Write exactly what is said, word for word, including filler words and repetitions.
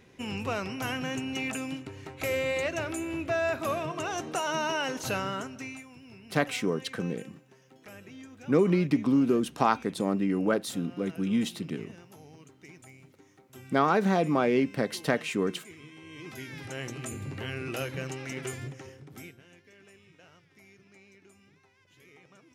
Tech shorts come in. No need to glue those pockets onto your wetsuit like we used to do. Now, I've had my Apex tech shorts.